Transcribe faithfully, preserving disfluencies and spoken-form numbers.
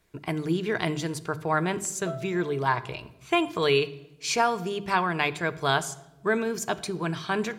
and leave your engine's performance severely lacking. Thankfully, Shell V-Power Nitro Plus removes up to one hundred